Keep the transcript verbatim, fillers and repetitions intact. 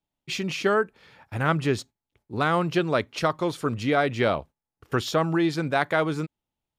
shirt, and I'm just lounging like Chuckles from G I Joe. For some reason, that guy was in